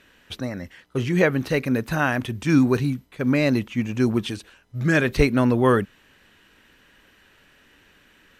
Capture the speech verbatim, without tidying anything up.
understanding, because you haven't taken the time to do what he commanded you to do, which is meditating on the word.